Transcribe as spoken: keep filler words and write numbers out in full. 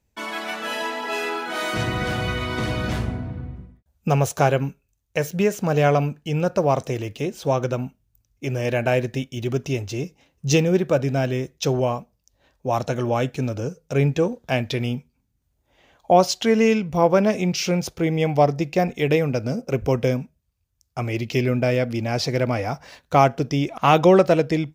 നമസ്കാരം. S B S Malayalam ഇന്നത്തെ വാർത്തയിലേക്ക് സ്വാഗതം. ഇന്ന് രണ്ടായിരത്തി ഇരുപത്തിയഞ്ച് ജനുവരി പതിനാല് ചൊവ്വ. വാർത്തകൾ വായിക്കുന്നത് റിൻറ്റോ ആന്റണി. ഓസ്ട്രേലിയയിൽ ഭവന ഇൻഷുറൻസ് പ്രീമിയം വർദ്ധിക്കാൻ ഇടയുണ്ടെന്ന് റിപ്പോർട്ട്. അമേരിക്കയിലുണ്ടായ വിനാശകരമായ കാട്ടുതീ ആഗോളതലത്തിൽ